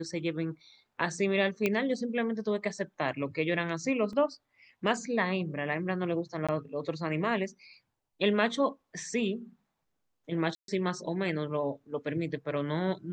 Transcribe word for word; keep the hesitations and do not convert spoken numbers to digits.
se lleven así. Mira, al final yo simplemente tuve que aceptar lo que ellos eran así, los dos, más la hembra. La hembra no le gustan la- los otros animales. El macho sí, el macho sí más o menos lo, lo permite, pero no,